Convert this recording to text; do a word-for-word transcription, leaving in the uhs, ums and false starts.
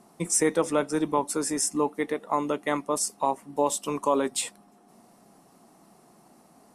A unique set of luxury boxes is located on the campus of Boston College.